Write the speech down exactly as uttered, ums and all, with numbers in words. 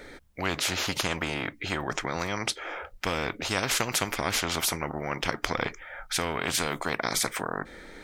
which he can be here with Williams, but he has shown some flashes of some number one type play, so it's a great asset for